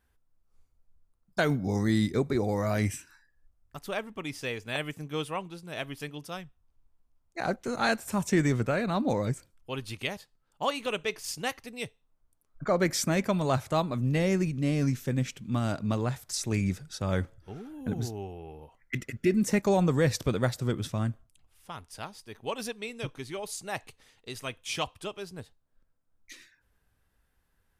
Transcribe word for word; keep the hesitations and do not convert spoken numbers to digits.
Don't worry, it'll be all right. That's what everybody says, and everything goes wrong, doesn't it? Every single time. Yeah, I had a tattoo the other day, and I'm all right. What did you get? Oh, you got a big snake, didn't you? I got a big snake on my left arm. I've nearly, nearly finished my, my left sleeve, so... Ooh. It, was, it, it didn't tickle on the wrist, but the rest of it was fine. Fantastic. What does it mean, though? Because your snake is, like, chopped up, isn't it?